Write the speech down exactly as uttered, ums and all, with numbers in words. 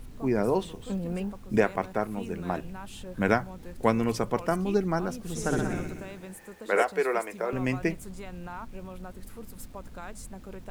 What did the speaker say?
cuidadosos de apartarnos del mal, ¿verdad? Cuando nos apartamos del mal, las cosas salen bien, ¿verdad? Pero lamentablemente